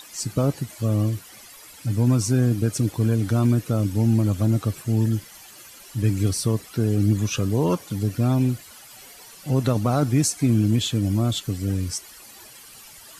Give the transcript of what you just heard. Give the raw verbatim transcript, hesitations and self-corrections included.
סיפרתי כבר, האלבום הזה בעצם כולל גם את האלבום הלבן הכפול בגרסות מבושלות, וגם עוד ארבעה דיסקים למי שממש כזה